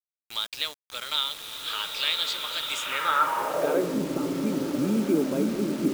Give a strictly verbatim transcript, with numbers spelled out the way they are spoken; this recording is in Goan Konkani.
मातल्या उपकरणांक हात लायन अशें म्हाका दिसलें ना कारण ती सामकी वीट येवपाची